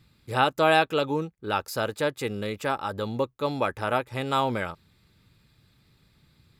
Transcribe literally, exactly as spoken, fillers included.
ह्या तळ्याक लागून लागसारच्या चेन्नईच्या आदमबक्कम वाठाराक हें नांव मेळ्ळां.